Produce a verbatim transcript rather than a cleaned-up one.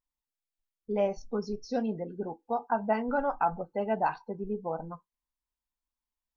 Le esposizioni del gruppo avvengono a Bottega d'Arte di Livorno.